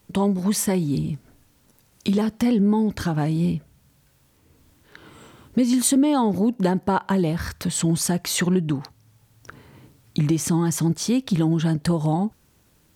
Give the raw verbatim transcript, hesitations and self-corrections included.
embroussaillé. Il a tellement travaillé. Mais il se met en route d'un pas alerte, son sac sur le dos. Il descend un sentier qui longe un torrent.